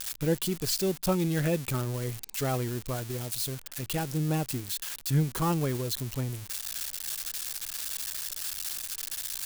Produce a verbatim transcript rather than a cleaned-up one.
Better keep a still tongue in your head, Conway, dryly replied the officer, and Captain Matthews, to whom Conway was complaining.